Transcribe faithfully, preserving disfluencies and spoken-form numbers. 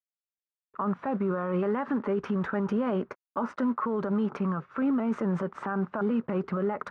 On February eleventh eighteen twenty-eight, Austin called a meeting of Freemasons at San Felipe to elect